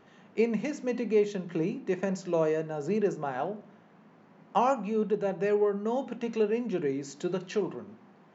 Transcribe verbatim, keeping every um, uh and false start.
In his mitigation plea, defense lawyer Nazir Ismail argued that there were no particular injuries to the children.